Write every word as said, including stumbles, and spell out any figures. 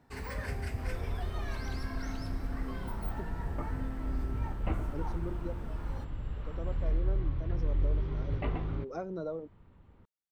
لوكسمبورج دي تعتبر تقريبا تاني أصغر دولة في العالم وأغنى دولة.